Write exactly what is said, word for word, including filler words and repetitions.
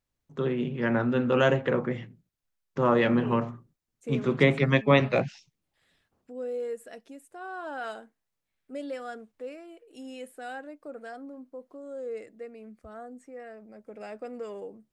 estoy ganando en dólares, creo que es todavía Sí, mejor. ¿Y sí, tú qué, qué me muchísimo mejor. cuentas? Pues aquí está, me levanté y estaba recordando un poco de, de mi infancia. Me acordaba cuando